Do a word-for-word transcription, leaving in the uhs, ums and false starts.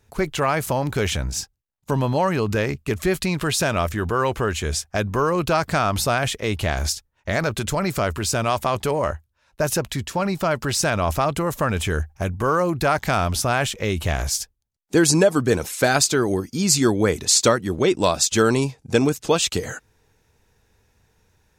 quick-dry foam cushions. For Memorial Day, get fifteen percent off your Burrow purchase at burrow.com slash ACAST and up to twenty-five percent off outdoor. That's up to twenty-five percent off outdoor furniture at burrow.com slash ACAST. There's never been a faster or easier way to start your weight loss journey than with PlushCare.